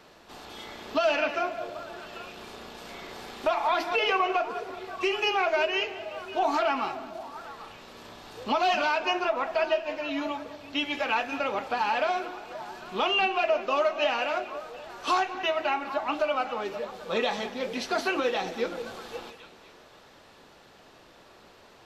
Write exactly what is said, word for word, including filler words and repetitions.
Australia भन्दा तीन दिन अगाडि पोखरामा मलाई राजेन्द्र भट्टले युरोप टिभीका राजेन्द्र भट्ट आएर लन्डनबाट दौड्दै आएर हट डेबाट हाम्रो अन्तर्वार्ता भइरहेको थियो, डिस्कसन भइरहेको थियो।